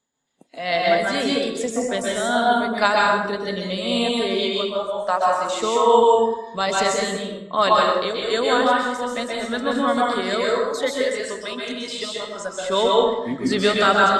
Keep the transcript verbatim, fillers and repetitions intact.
É, mas e aí, o que vocês estão pensando no mercado do entretenimento? E aí, quando vão voltar a fazer show, vai ser assim? Olha, eu, eu acho que vocês pensam da mesma forma que eu. Com certeza, eu estou bem triste de não fazer show. Inclusive, eu estava